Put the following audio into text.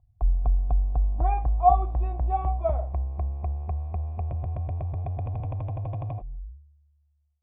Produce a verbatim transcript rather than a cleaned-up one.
Rip Ocean Jumper.